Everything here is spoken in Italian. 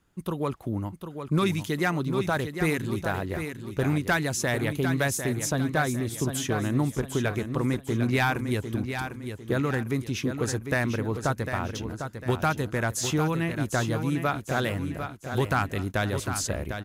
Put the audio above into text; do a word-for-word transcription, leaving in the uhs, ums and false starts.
Contro qualcuno. Contro qualcuno. Noi vi chiediamo di Noi votare chiediamo per l'Italia, per, per un'Italia seria che investe in sanità e in istruzione, non per quella che promette miliardi a tutti. E allora il venticinque settembre votate pagina, votate per Azione, Italia Viva, Calenda, votate l'Italia sul serio.